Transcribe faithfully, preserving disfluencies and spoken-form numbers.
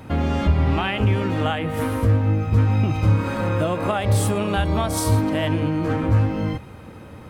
My new life, though quite soon that must end,